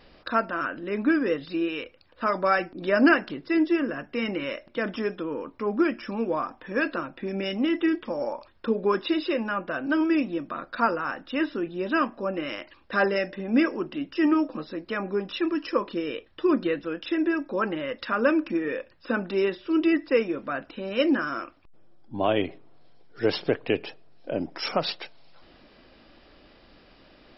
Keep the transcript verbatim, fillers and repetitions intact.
카다 랭귀웨지 사바 야나기 젠줄라 때네 겹주도 도구 중와 표다 표면내들도 도고 치신나다 능미인바 칼라 제수 예랑권에 달래 표면 우디 진노 코스 겸군 침부초케 토게조 침부권에 탈람규 삼디 순디 제요바 테나. My respected and trust